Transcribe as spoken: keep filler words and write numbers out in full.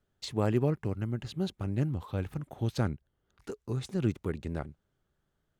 أسۍ ٲسۍ والی بال ٹورنامنٹس منٛز پننین مخٲلفن کھوژان تہٕ ٲسۍ نہٕ رٕتۍ پٲٹھۍ گنٛدان۔